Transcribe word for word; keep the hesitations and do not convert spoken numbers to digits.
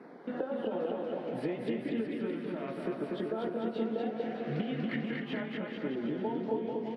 Zencefil ısırığı sıkıp çıkartmak için bir küçük çay kaşığı limon koyun.